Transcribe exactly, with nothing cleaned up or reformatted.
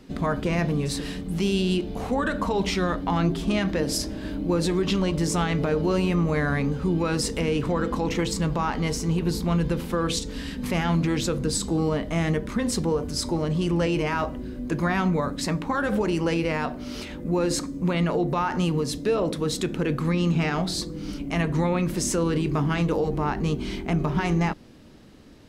Park Avenue. The horticulture on campus was originally designed by William Waring, who was a horticulturist and a botanist, and he was one of the first founders of the school and a principal at the school, and he laid out the groundworks. And part of what he laid out was, when Old Botany was built, was to put a greenhouse and a growing facility behind Old Botany, and behind that